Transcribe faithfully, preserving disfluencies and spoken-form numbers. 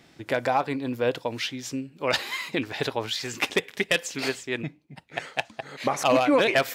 Gagarin in den Weltraum schießen. Oder in den Weltraum schießen klingt jetzt ein bisschen. Aber ne, er,